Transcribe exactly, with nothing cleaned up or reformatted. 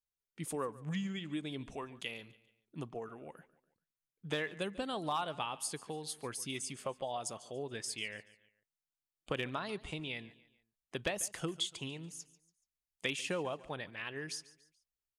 before a really, really important game in the border war. There there have been a lot of obstacles for C S U football as a whole this year, but in my opinion, the best coached teams, they show up when it matters,